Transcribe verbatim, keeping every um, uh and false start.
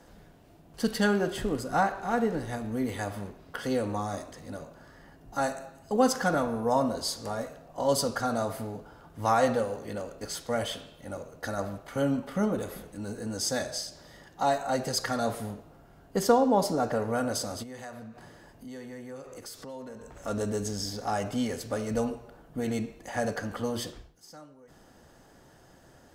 To tell you the truth, I, I didn't have really have a clear mind, you know. I, it was kind of rawness, right? Also kind of vital, you know, expression, you know, kind of prim primitive in the, in the sense. I, I just kind of, it's almost like a renaissance. You have, you, you, you exploded uh, the, these ideas, but you don't really had a conclusion. Somewhere